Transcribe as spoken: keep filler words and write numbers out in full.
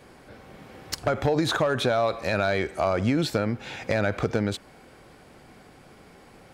I pull these cards out and I uh, use them and I put them as